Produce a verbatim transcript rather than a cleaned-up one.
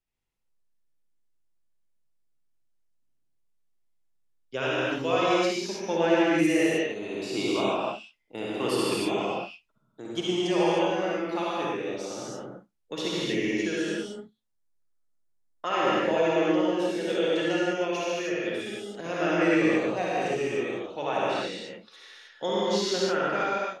Yani Dubai için çok kolay bir vize, eee, şeyi var, eee, prosedürü var. Hani, gidince orada hemen bir kart veriyorlar sana. O şekilde geçiyorsun. Aynen, havalimanında alıyorsun ya da önceden bir başvuru yapıyorsun. Hemen veriyorlar. Herkese veriyorlar. Kolay bir şey. Onun dışında kanka